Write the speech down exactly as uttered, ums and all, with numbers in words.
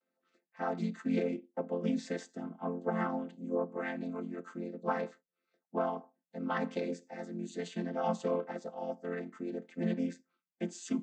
How do you create a belief system around your branding or your creative life? Well, in my case, as a musician and also as an author in creative communities, it's super